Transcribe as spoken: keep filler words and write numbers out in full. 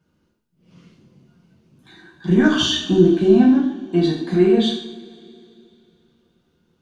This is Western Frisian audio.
Rjochts yn de keamer is it kreas.